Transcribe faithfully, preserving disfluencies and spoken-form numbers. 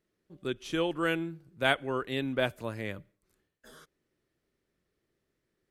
the children that were in Bethlehem.